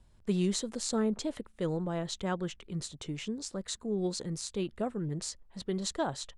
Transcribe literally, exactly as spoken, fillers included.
The use of the scientific film by established institutions like schools and state governments has been discussed.